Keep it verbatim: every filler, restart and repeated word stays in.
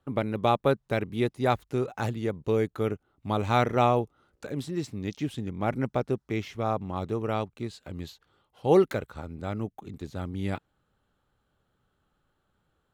بننہٕ باپتھ تربیت یافتہٕ اہلیہ بھاے کٔر ملہار راؤ تہٕ أمۍ سٕنٛدِس نیٚچِوِ سٕنٛدِ مرنہٕ پتہٕ پیشوا مادھو راؤ کِس أمِس ہولکر خاندانُک انتظامیہ۔